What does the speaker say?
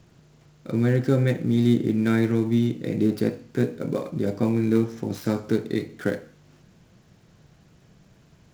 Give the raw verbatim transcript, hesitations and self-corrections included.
America met Miley in Nairobi and they chatted about their common love for Salted Egg Crab